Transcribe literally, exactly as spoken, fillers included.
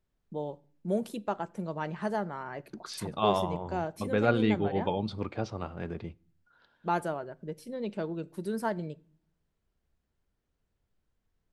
뭐 몽키바 같은 거 많이 하잖아. 이렇게 꽉 그치. 아, 잡고 어, 어. 있으니까 막 티도 생긴단 매달리고 막 말이야. 엄청 그렇게 하잖아, 애들이. 맞아, 맞아. 근데 티눈이 결국엔 굳은 살이니